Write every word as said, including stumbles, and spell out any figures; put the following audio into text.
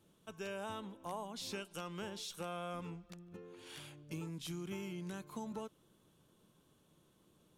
دم عاشقم عشقم اینجوری نکن با